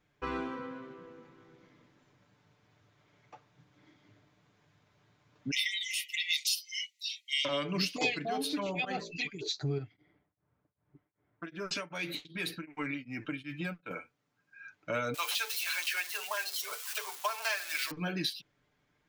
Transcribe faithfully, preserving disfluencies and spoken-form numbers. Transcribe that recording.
Ну что, придется обойти, придется обойти без прямой линии президента. Но все-таки я хочу один маленький, такой банальный журналистский